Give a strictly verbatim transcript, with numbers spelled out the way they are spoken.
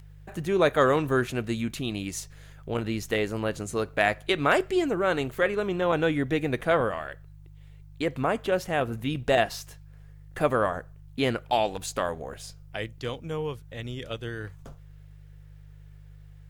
have to do like our own version of the Utinis one of these days on Legends Look Back. It might be in the running. Freddie, let me know. I know you're big into cover art. It might just have the best cover art in all of Star Wars. I don't know of any other